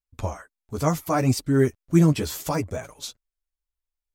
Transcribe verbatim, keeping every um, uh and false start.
apart. With our fighting spirit, we don't just fight battles.